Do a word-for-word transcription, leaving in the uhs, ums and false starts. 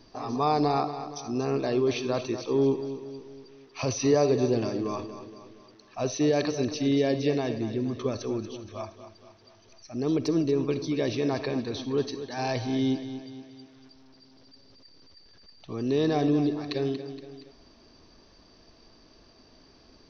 amana sannan rayuwar shi za ta yi tsawo har sai ya gaji da rayuwa, har sai ya kasance ya ji yana begen mutuwa saboda tsufa. Sannan mutumin da ya mafarki gashi yana karanta suratul dahi, to wannan yana nuni akan